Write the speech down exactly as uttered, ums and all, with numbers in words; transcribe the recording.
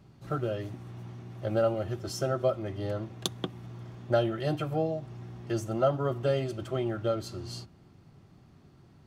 per day, and then I'm going to hit the center button again. Now your interval is the number of days between your doses.